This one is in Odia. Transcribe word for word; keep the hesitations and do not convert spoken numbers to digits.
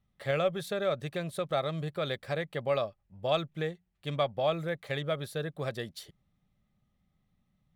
ଖେଳ ବିଷୟରେ ଅଧିକାଂଶ ପ୍ରାରମ୍ଭିକ ଲେଖାରେ କେବଳ 'ବଲ୍ ପ୍ଲେ' କିମ୍ବା 'ବଲ୍‌ରେ ଖେଳିବା' ବିଷୟରେ କୁହାଯାଇଛି ।